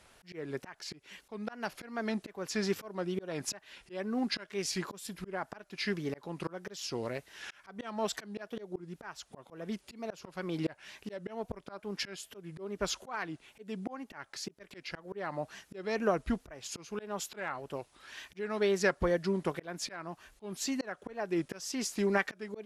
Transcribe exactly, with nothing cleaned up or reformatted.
G L Taxi condanna fermamente qualsiasi forma di violenza e annuncia che si costituirà parte civile contro l'aggressore. Abbiamo scambiato gli auguri di Pasqua con la vittima e la sua famiglia. Gli abbiamo portato un cesto di doni pasquali e dei buoni taxi perché ci auguriamo di averlo al più presto sulle nostre auto. Genovese ha poi aggiunto che l'anziano considera quella dei tassisti una categoria